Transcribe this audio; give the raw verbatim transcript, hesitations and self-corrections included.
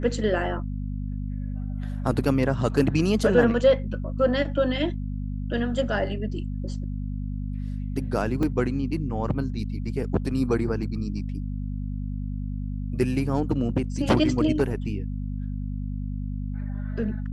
पे चिल्लाया। हाँ तो क्या मेरा हक भी नहीं है चिल्लाने? तूने मुझे तूने तूने तूने मुझे गाली भी दी उसमें। देख गाली कोई बड़ी नहीं दी, नॉर्मल दी थी, ठीक है, उतनी बड़ी वाली भी नहीं दी थी। दिल्ली का हूँ तो मुंह पे इतनी छोटी मोटी तो रहती है।